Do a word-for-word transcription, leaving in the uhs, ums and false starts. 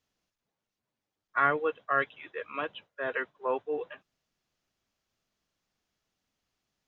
I would argue that much better global and